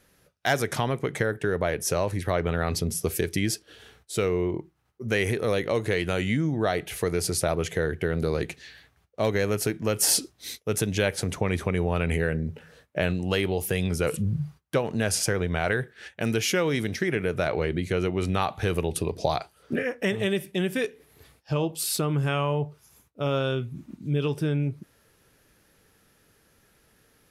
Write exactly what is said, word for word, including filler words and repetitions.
as a comic book character by itself, he's probably been around since the fifties. So they are like, okay, now you write for this established character, and they're like, okay, let's let's let's inject some twenty twenty-one in here and and label things that don't necessarily matter. And the show even treated it that way because it was not pivotal to the plot. And, and if and if it helps somehow, uh, Middleton